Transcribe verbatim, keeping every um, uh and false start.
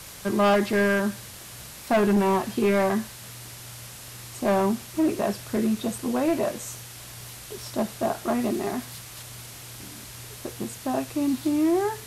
larger photomat here. So I think that's pretty just the way it is. Just stuff that right in there. Put this back in here.